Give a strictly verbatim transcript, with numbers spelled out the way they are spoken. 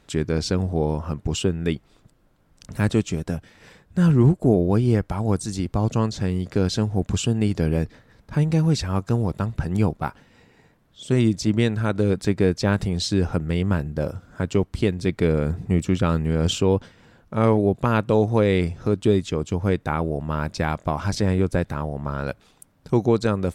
觉得生活很不顺利，他就觉得那如果我也把我自己包装成一个生活不顺利的人，他应该会想要跟我当朋友吧。所以即便他的这个家庭是很美满的，他就骗这个女主角的女儿说呃，我爸都会喝醉酒就会打我妈家暴，他现在又在打我妈了。透过这样的